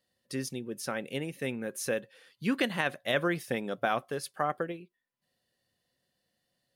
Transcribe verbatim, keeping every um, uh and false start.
Disney would sign anything that said, you can have everything about this property,